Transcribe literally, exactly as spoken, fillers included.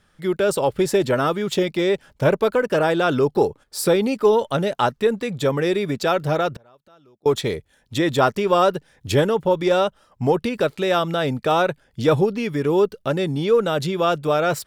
પ્રોસિક્યુટર્સ ઓફિસે જણાવ્યુંં છે કે, ધરપકડ કરાયેલા લોકો સૈનિકો અને આત્યંતિક જમણેરી વિચારધારા ધરાવતા લોકો છે, જે જાતિવાદ, ઝેનોફોબિયા, મોટી કત્લેઆમના ઇનકાર, યહૂદી વિરોધ અને નિયો નાઝીવાદ દ્વારા